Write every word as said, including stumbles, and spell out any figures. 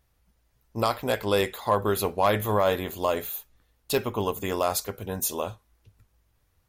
Naknek Lake harbors a wide variety of life, typical of the Alaska Peninsula.